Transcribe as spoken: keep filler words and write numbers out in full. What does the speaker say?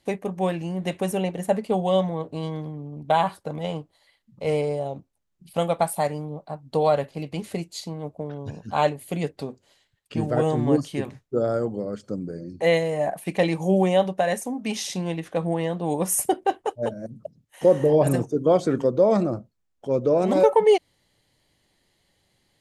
foi pro bolinho. Depois eu lembrei, sabe o que eu amo em bar também? É, frango a passarinho. Adoro aquele bem fritinho com alho frito. Que Eu vai com amo música, aquilo. ah, eu gosto também. É, fica ali roendo, parece um bichinho, ele fica roendo o osso. Mas Codorna, eu você gosta de codorna? Codorna nunca comi.